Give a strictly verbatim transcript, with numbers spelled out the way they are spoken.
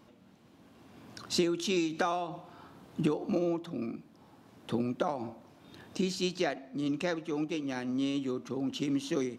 小至到玉母同同道，第四節人口中的人也如同潛水，